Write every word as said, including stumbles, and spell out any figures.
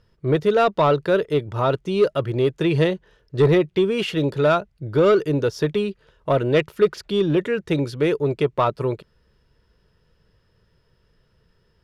मिथिला पालकर एक भारतीय अभिनेत्री हैं जिन्हें टीवी श्रृंखला गर्ल इन द सिटी और नेटफ़्लिक्स की लिटिल थिंग्स में उनके पात्रों